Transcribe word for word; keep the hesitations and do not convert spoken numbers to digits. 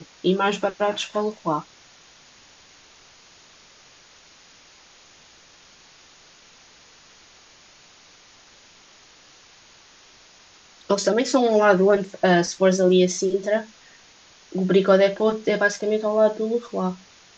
e mais baratos para o Leroy. Eles também são ao lado, onde, uh, se fores ali a Sintra, o Brico Dépôt é basicamente ao lado do Leroy.